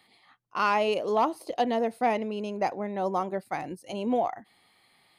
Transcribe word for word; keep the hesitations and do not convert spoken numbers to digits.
I lost another friend, meaning that we're no longer friends anymore.